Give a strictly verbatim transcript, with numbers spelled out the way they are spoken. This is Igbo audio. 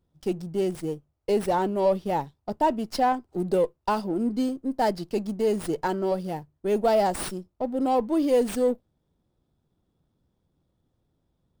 kegide eze eze anụ ọhịa. Ọ tabicha udo ahụ ndị nta ji kegide eze anụ ọhịa wee gwa ya sị, ọ bụ na ọ bụghị eziokwu